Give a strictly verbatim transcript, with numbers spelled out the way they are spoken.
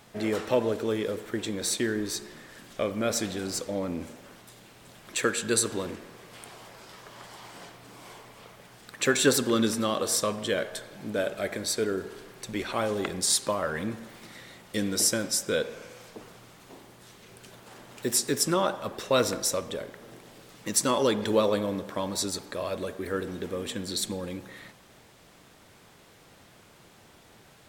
idea publicly of preaching a series of messages on church discipline. Church discipline is not a subject that I consider to be highly inspiring, in the sense that it's it's not a pleasant subject. It's not like dwelling on the promises of God like we heard in the devotions this morning.